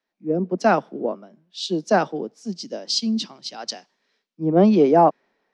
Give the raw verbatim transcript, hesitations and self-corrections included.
原不在乎我们，是在乎自己的心肠狭窄。你们也要